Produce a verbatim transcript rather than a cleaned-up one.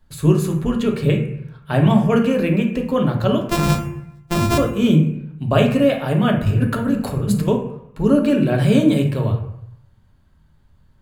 ᱥᱩᱨ ᱥᱩᱯᱩᱨ ᱡᱚᱠᱷᱮᱡ ᱟᱭᱢᱟ ᱦᱚᱲᱜᱮ ᱨᱮᱸᱜᱮᱡ ᱛᱮᱠᱚ ᱱᱟᱠᱟᱞᱚᱜ ᱛᱚ ᱤᱧ ᱵᱟᱭᱤᱠ ᱨᱮ ᱟᱭᱢᱟ ᱰᱷᱮᱨ ᱠᱟᱹᱣᱰᱤ ᱠᱷᱚᱨᱚᱪ ᱫᱚ ᱯᱩᱨᱟᱹ ᱜᱮ ᱞᱟᱹᱲᱦᱟᱹᱭᱤᱧ ᱟᱹᱭᱠᱟᱹᱣᱟ ᱾